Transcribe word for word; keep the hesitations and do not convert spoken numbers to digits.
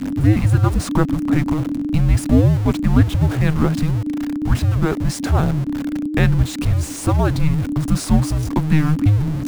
There is another scrap of paper in the small but illegible handwriting written about this time, and which gives some idea of the sources of their opinions.